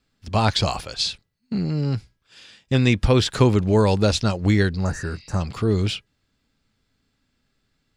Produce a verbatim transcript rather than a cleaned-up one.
the box office. Hmm. In the post-COVID world, that's not weird unless you're Tom Cruise.